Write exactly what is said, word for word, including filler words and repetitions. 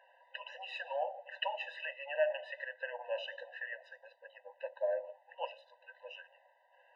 Тут внесено, и в том числе генеральным секретарем нашей конференции господином Токаевым, множество предложений.